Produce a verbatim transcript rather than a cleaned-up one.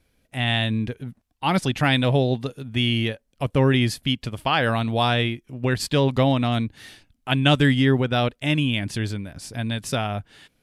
and honestly trying to hold the authorities' feet to the fire on why we're still going on another year without any answers in this. And it's uh